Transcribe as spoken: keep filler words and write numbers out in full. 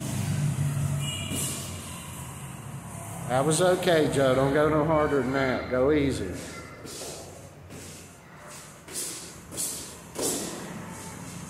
That was okay, Joe. Don't go no harder than that. Go easy.